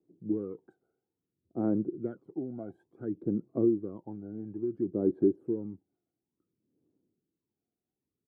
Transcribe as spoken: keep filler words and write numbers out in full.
works. And that's almost taken over on an individual basis from